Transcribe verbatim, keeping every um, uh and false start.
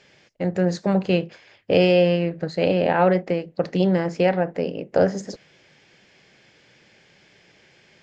Entonces, como que, eh, no sé, ábrete, cortina, ciérrate, todas estas